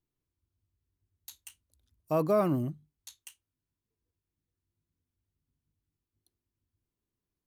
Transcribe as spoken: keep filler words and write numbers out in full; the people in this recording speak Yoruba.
ọgọ́rùn-ún